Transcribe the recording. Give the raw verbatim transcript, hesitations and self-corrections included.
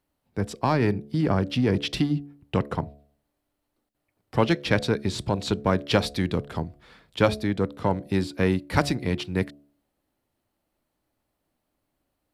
That's I N E I G H T dot com. Project Chatter is sponsored by Justu dot com. Justu dot com is a cutting-edge next